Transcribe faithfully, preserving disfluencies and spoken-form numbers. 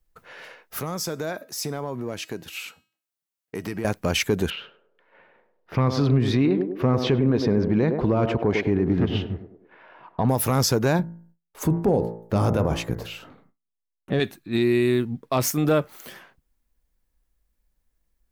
Fransa'da sinema bir başkadır. Edebiyat başkadır. Fransız müziği Fransızca bilmeseniz bile kulağa çok hoş gelebilir. Ama Fransa'da futbol daha da başkadır. Evet, e, aslında